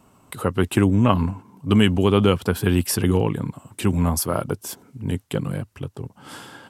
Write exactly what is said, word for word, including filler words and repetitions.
skeppet Kronan. De är ju båda döpta efter riksregalien. Kronans svärdet, nyckeln och äpplet. Och